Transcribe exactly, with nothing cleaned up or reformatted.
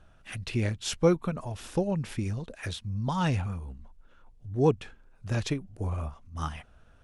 and he had spoken of Thornfield as my home. Would that it were mine!